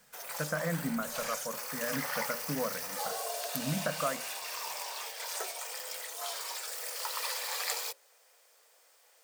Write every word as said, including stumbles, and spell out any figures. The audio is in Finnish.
tätä ensimmäistä raporttia ja nyt tätä tuoreinta, niin mitä kaikki